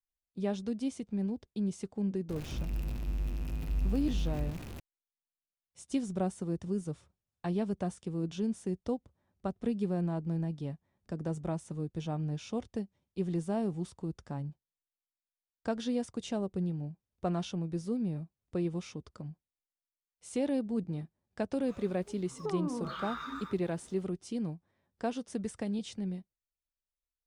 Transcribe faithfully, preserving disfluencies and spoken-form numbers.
Я жду десять минут и ни секундой дольше. Выезжаю. Стив сбрасывает вызов, а я вытаскиваю джинсы и топ, подпрыгивая на одной ноге, когда сбрасываю пижамные шорты и влезаю в узкую ткань. Как же я скучала по нему, по нашему безумию, по его шуткам. Серые будни, которые превратились в день сурка и переросли в рутину, кажутся бесконечными.